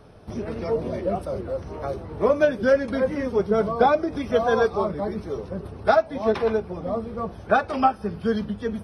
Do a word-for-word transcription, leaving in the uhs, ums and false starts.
რომელიც ძველი ბიჭი იყო ჩვენ დამიტიშე ტელეფონი ბიჭო. დატიშე ტელეფონი. რატომ ახსენ ძველი ბიჭების